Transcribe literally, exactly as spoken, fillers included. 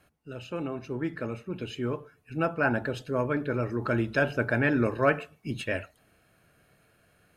La zona on s'ubica l'explotació és una plana que es troba entre les localitats de Canet lo Roig i Xert.